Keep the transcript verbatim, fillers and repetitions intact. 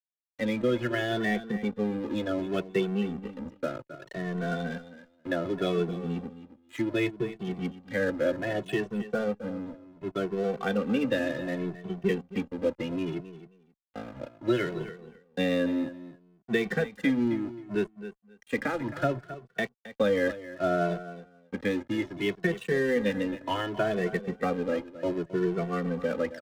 and he goes around asking people, you know, what they need and stuff. And, uh, you know, he'll go, you need shoelaces, you need a pair of matches and stuff. And he's like, well, I don't need that. And then he, he gives people what they need, uh, literally. And they cut to the, the Chicago Cubs ex-player, uh, because he used to be a pitcher, and then his arm died. I guess he probably, like, overthrew his arm and got, like,